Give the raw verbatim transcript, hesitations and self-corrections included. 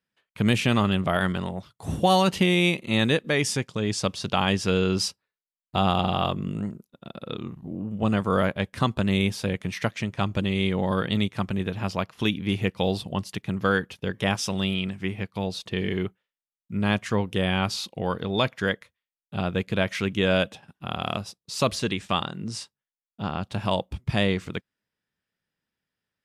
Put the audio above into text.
Commission on Environmental Quality, and it basically subsidizes um, uh, whenever a, a company, say a construction company or any company that has like fleet vehicles, wants to convert their gasoline vehicles to natural gas or electric, uh, they could actually get uh, subsidy funds uh, to help pay for the